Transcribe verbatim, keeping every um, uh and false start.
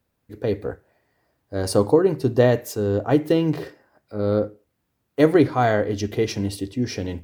paper. Uh, so according to that, uh, I think uh, every higher education institution in